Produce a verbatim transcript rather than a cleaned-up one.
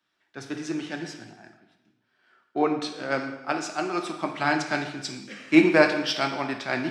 dass wir diese Mechanismen einrichten. Und ähm, alles andere zu Compliance kann ich Ihnen zum gegenwärtigen Stand en Detail nicht